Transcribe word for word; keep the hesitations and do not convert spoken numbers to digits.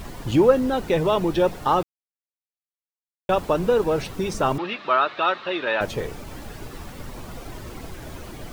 યુએનના કહેવા મુજબ આ પંદર વર્ષથી સામૂહિક બળાત્કાર થઈ રહ્યા છે.